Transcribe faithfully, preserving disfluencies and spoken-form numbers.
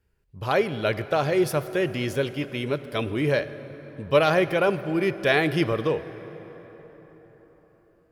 بھائی لگتا ہے اس ہفتے ڈیزل کی قیمت کم ہوئی ہے۔ براہ کرم پوری ٹینک ہی بھر دو۔